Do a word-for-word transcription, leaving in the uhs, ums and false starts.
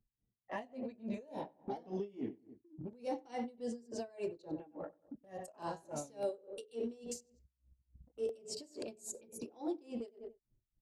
I think we can do that. I believe. We got five new businesses already that jumped on board. That's awesome. Uh, so it, it makes, it, it's just, it's it's the only day that